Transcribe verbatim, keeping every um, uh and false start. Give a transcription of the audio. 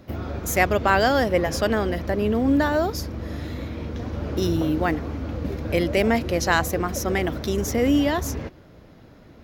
Se ha propagado desde la zona donde están inundados y bueno, el tema es que ya hace más o menos quince días